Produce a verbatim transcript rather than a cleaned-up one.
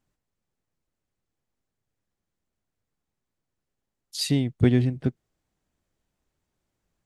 Sí, pues yo siento,